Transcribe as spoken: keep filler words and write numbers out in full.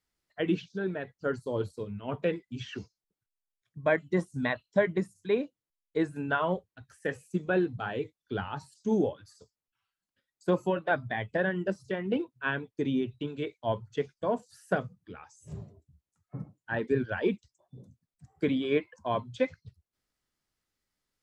additional methods also, not an issue. But this method display is now accessible by class two also. So for the better understanding, I am creating a object of subclass. I will write create object